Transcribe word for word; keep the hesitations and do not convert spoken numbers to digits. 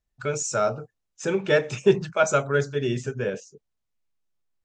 cansado, você não quer ter de passar por uma experiência dessa.